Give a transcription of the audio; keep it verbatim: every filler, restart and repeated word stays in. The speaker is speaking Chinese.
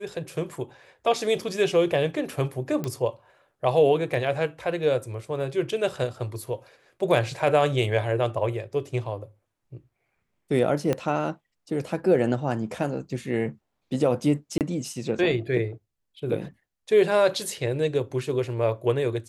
很淳朴。当士兵突击的时候，感觉更淳朴，更不错。然后我给感觉他他这个怎么说呢，就是真的很很不错，不管是他当演员还是当导演，都挺好的。嗯对，而且他就是他个人的话，你看的就是比较接接地气这种。对对，是的，对就是他之前那个不是有个什么，国内有个